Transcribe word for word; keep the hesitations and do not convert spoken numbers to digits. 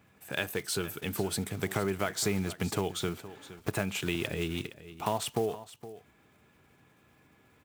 ethics of enforcing the COVID vaccine. There's been talks of potentially a passport